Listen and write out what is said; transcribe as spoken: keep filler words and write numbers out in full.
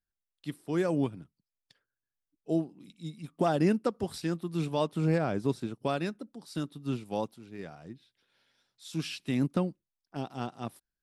que foi à urna. Ou, e, e quarenta por cento dos votos reais, ou seja, quarenta por cento dos votos reais sustentam a, a, a